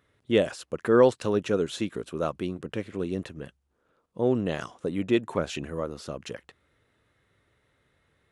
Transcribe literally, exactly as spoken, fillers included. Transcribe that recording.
Yes, but girls tell each other secrets without being particularly intimate. Own now that you did question her on the subject.